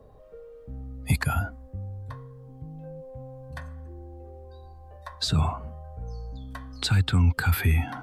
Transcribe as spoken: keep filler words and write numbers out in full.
Egal. So, Zeitung, Kaffee,